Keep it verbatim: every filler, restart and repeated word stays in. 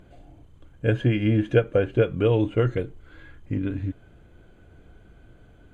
S E E step-by-step build circuit. He, he